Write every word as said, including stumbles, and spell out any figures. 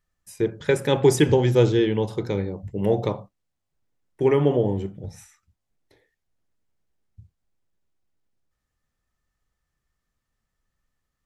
C'est presque impossible d'envisager une autre carrière, pour mon cas. Pour le moment, je pense.